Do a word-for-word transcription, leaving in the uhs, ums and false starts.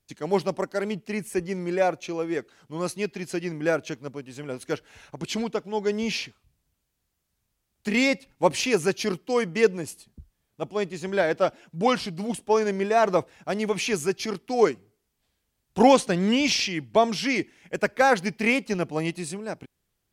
Можно прокормить тридцать один миллиард человек, но у нас нет тридцать один миллиард человек на планете Земля. Ты скажешь, а почему так много нищих? Треть вообще за чертой бедности на планете Земля. Это больше двух с половиной миллиардов, они вообще за чертой. Просто нищие, бомжи. Это каждый третий на планете Земля.